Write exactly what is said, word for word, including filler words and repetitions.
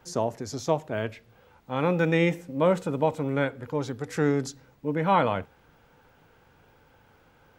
Soft, it's a soft edge, and underneath most of the bottom lip, because it protrudes, will be highlight.